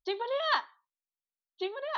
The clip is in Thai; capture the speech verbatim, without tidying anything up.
จริงปะเนี่ยจริงปะเนี่ย